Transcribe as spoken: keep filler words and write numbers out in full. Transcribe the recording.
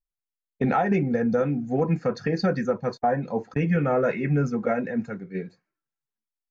In einigen Ländern wurden Vertreter dieser Parteien auf regionaler Ebene sogar in Ämter gewählt.